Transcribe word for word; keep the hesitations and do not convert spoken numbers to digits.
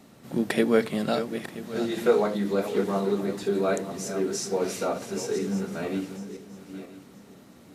we'll keep working at that. We'll keep working. Do you feel like you've left your run a little bit too late? You said it was a slow start to the season, that maybe